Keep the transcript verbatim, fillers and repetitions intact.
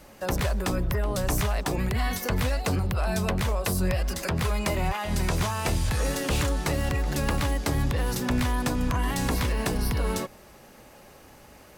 Разглядывать белый слайп, у меня есть ответы на твои вопросы. Это такой нереальный вайб. Ты решил перекрывать на безымянном мою звезду.